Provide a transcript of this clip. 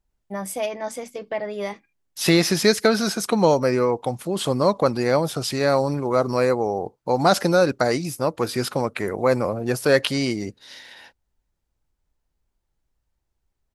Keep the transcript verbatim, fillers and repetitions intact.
No sé, no sé, estoy perdida. Sí, sí, sí, es que a veces es como medio confuso, ¿no? Cuando llegamos así a un lugar nuevo, o más que nada del país, ¿no? Pues sí es como que, bueno, ya estoy aquí.